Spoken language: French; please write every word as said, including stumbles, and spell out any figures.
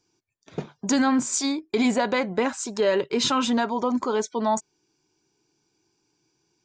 De Nancy, Elizabeth Behr-Sigel échange une abondante correspondance.